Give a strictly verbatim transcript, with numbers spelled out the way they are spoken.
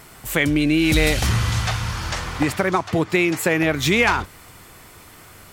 femminile di estrema potenza e energia.